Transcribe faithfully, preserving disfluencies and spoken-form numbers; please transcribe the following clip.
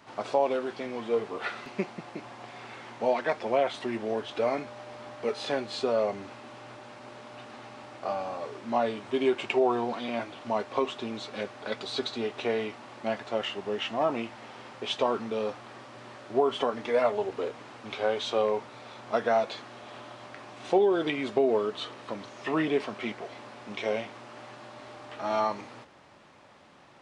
I thought everything was over. Well, I got the last three boards done, but since um, uh, my video tutorial and my postings at, at the sixty-eight K Macintosh Liberation Army is starting to, word's starting to get out a little bit. Okay, so I got four of these boards from three different people. Okay, um,